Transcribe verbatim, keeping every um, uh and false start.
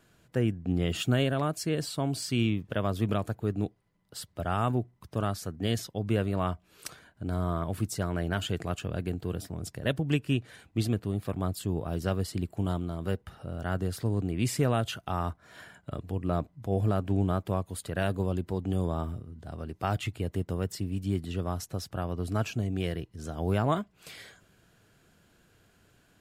tej dnešnej relácie som si pre vás vybral takú jednu správu, ktorá sa dnes objavila na oficiálnej našej tlačovej agentúre Slovenskej republiky. My sme tú informáciu aj zavesili ku nám na web Rádia Slobodný vysielač a podľa pohľadu na to, ako ste reagovali pod ňou a dávali páčiky a tieto veci, vidieť, že vás tá správa do značnej miery zaujala.